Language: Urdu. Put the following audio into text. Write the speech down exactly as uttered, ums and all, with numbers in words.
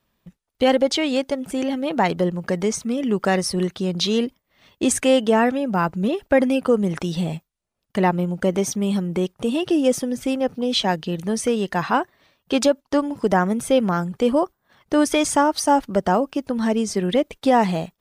پیارے بچوں، یہ تمثیل ہمیں بائبل مقدس میں لوکا رسول کی انجیل اس کے گیارہویں باب میں پڑھنے کو ملتی ہے۔ کلام مقدس میں ہم دیکھتے ہیں کہ یسوع مسیح نے اپنے شاگردوں سے یہ کہا کہ جب تم خداوند سے مانگتے ہو تو اسے صاف صاف بتاؤ کہ تمہاری ضرورت کیا ہے